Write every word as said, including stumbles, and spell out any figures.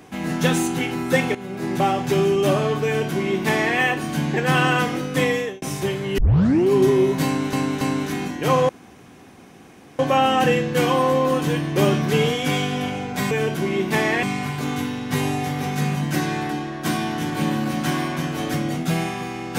Just keep thinking about the love that we had, and I'm missing you. Nobody knows it but me that we had.